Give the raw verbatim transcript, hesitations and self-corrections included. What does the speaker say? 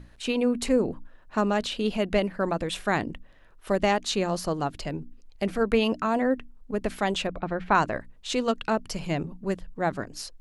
She knew, too, how much he had been her mother's friend. For that she also loved him, and for being honored with the friendship of her father, she looked up to him with reverence.